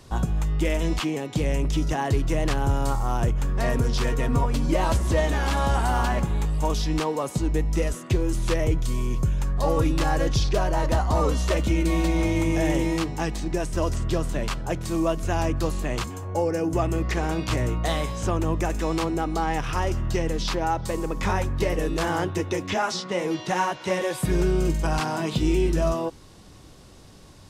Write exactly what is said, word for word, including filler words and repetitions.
元気や元気足りてない エムジェー でも癒せない欲しいのは全て救う正義大いなる力が負う責任あいつが卒業生あいつは在校生俺は無関係その学校の名前入ってるシャーペンでも書いてるなんて手貸して歌ってるスーパーヒーロー